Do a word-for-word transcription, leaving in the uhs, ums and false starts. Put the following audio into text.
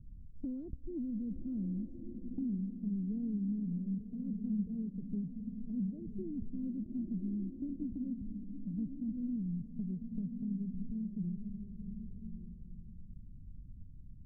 Selecting over time, and on a rare matter and far-flung delicacy, adventure inside the top of our simply takes the front line of its profound capacity.